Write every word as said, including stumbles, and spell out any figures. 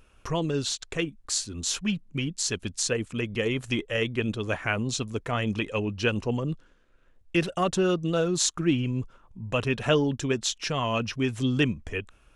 promised cakes and sweetmeats if it safely gave the egg into the hands of the kindly old gentleman. It uttered no scream, but it held to its charge with limpet